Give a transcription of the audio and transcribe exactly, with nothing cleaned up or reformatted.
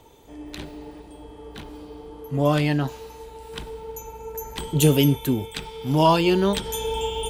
Muoiono. Gioventù. Muoiono